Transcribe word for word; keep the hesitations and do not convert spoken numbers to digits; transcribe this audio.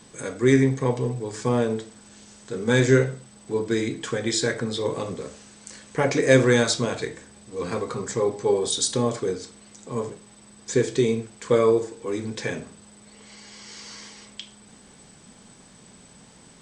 a breathing problem, will find the measure will be twenty seconds or under. Practically every asthmatic will have a control pause to start with of fifteen, twelve or even ten.